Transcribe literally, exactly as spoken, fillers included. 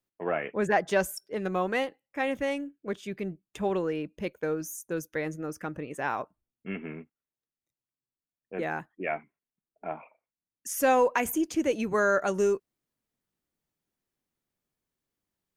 Right. Was that just in the moment kind of thing? Which you can totally pick those those brands and those companies out. Mm-hmm. It's, yeah. Yeah. Oh. So I see too that you were allu-